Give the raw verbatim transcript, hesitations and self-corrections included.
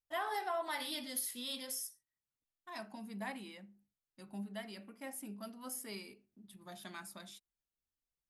Para levar o marido e os filhos. Ah, eu convidaria. Eu convidaria, porque assim, quando você, tipo, vai chamar a sua